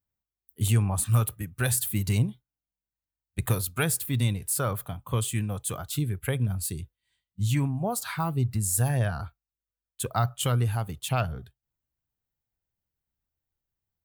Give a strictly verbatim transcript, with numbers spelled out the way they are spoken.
you must not be breastfeeding, because breastfeeding itself can cause you not to achieve a pregnancy. You must have a desire to actually have a child.